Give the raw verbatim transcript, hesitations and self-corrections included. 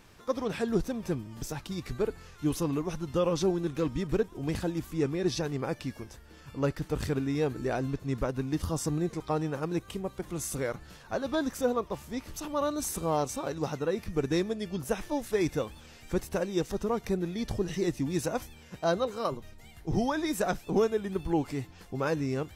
نقدروا نحلوه تمتم، بصح كي يكبر يوصل لواحد الدرجه وين القلب يبرد وما يخلي فيا ما يرجعني معاك كي كنت. الله يكثر خير الايام اللي علمتني بعد اللي تخاصمني تلقاني نعاملك كيما الطفل الصغير. على بالك سهله نطفيك، بصح ما رانا الصغار صاي الواحد راه يكبر دائما يقول زحفه وفايته. فاتت عليا فتره كان اللي يدخل حياتي ويزعف انا الغالط، وهو اللي يزعف وانا اللي نبلوكيه. ومع الايام